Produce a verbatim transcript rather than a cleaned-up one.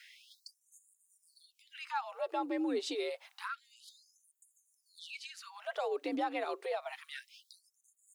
ဒီကကိုလွှဲပြောင်းပေးမှုတွေရှိတယ်ဒါရေးကြီးဆိုလွှတ်တော်ကိုတင်ပြခဲ့တာကိုတွေ့ရပါတယ်ခင်ဗျာ